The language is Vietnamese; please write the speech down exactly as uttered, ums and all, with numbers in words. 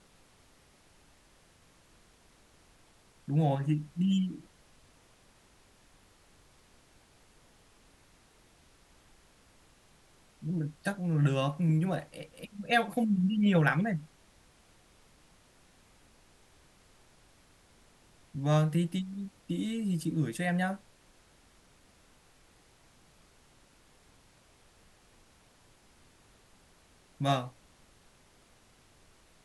Đúng rồi thì đi. Nhưng mà chắc là được, nhưng mà em, em cũng không đi nhiều lắm này. Vâng thì tí tí thì chị gửi cho em nhá. Vâng.